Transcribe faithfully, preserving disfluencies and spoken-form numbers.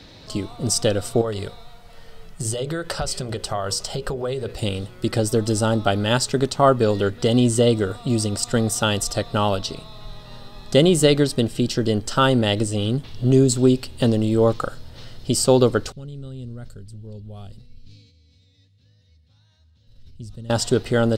you instead of for you. Zager custom guitars take away the pain because they're designed by master guitar builder Denny Zager using string science technology. Denny Zager's been featured in Time magazine, Newsweek, and The New Yorker. He's sold over twenty million records worldwide. He's been asked to appear on the